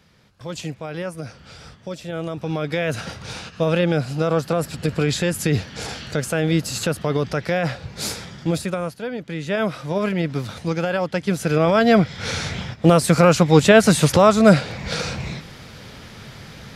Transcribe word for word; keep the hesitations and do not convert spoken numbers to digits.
Очень полезно, очень она нам помогает во время дорожно-транспортных происшествий. Как сами видите, сейчас погода такая. Мы всегда на стреме приезжаем вовремя, и благодаря вот таким соревнованиям у нас все хорошо получается, все слажено.